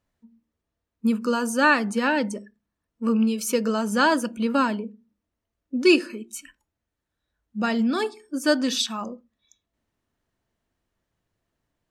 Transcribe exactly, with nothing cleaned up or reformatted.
Не в глаза, дядя. Вы мне все глаза заплевали. Дыхайте. Больной задышал.